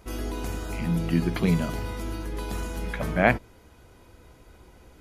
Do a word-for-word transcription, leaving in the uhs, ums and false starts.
and do the cleanup. Come back.